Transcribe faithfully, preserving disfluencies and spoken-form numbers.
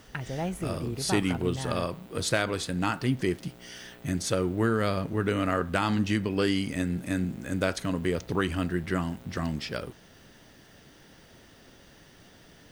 อาจจะได้สื่อดีหรือเปล่า city was uh, established in nineteen fifty, and so we're uh, we're doing our Diamond Jubilee, and and and that's going to be a three hundred drone drone show.